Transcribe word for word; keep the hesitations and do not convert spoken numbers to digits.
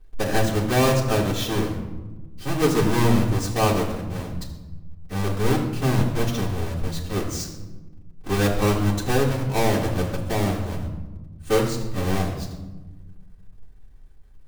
But as regards Abishur, he was alone with his father that night, and the great king questioned him of his case, whereupon he told him all that had befallen him, first and last.